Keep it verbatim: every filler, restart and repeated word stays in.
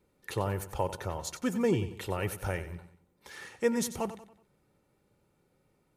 Clive Podcast with me, Clive Payne. In this pod...